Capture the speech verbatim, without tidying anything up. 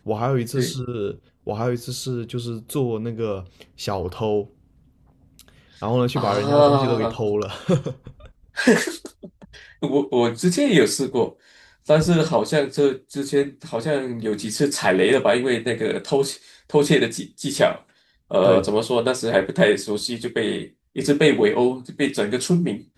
我还有一次对，是，我还有一次是就是做那个小偷，然后呢去把人家的东西都给啊，偷了。我我之前也有试过，但是好像这之前好像有几次踩雷了吧，因为那个偷窃偷窃的技技巧，呃，对，怎么说，那时还不太熟悉，就被一直被围殴，就被整个村民。